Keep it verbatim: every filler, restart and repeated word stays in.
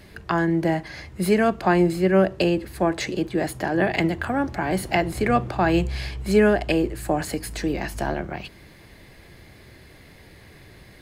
on the zero point zero eight four three eight U S dollar, and the current price at zero point zero eight four six three U S dollar right.